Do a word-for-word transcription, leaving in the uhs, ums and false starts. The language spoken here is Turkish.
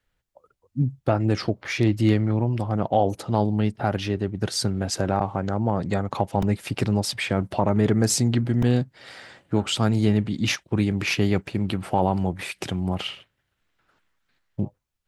Ben de çok bir şey diyemiyorum da hani altın almayı tercih edebilirsin mesela hani ama yani kafandaki fikir nasıl bir şey? Yani para erimesin gibi mi? Yoksa hani yeni bir iş kurayım bir şey yapayım gibi falan mı bir fikrim var?